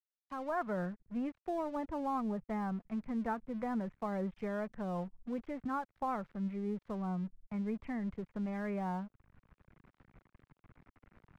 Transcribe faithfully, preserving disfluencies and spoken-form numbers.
However, these four went along with them and conducted them as far as Jericho, which is not far from Jerusalem, and returned to Samaria.